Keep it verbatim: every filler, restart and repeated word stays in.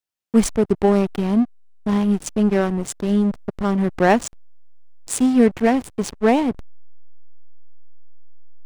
whispered the boy again, laying his finger on the stain upon her breast. "See, your dress is red."